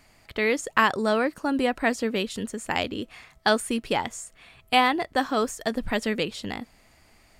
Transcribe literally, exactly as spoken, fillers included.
at Lower Columbia Preservation Society, L C P S, and the host of The Preservationist.